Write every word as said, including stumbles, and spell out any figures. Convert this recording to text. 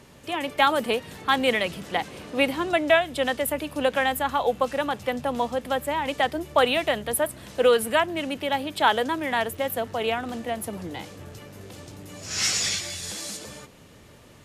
आणि त्यामध्ये हा निर्णय घेतलाय। विधानमंडळ जनतेसाठी खुलं करण्याचा हा उपक्रम अत्यंत महत्त्वाचा आहे आणि त्यातून पर्यटन तसंच रोजगार निर्मितीलाही चालना मिळणार असल्याचं पर्यावरण मंत्र्यांचं म्हणणं आहे।